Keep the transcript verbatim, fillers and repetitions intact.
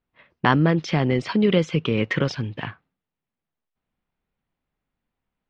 만만치 않은 선율의 세계에 들어선다.